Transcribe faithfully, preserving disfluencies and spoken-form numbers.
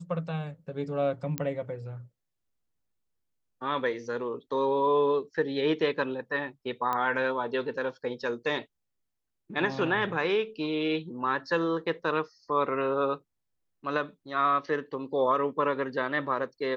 पड़ता है तभी थोड़ा कम पड़ेगा पैसा। हाँ भाई जरूर, तो फिर यही तय कर लेते हैं कि पहाड़ वादियों की तरफ कहीं चलते हैं। मैंने सुना है हाँ। भाई कि हिमाचल के तरफ और मतलब, या फिर तुमको और ऊपर अगर जाना है भारत के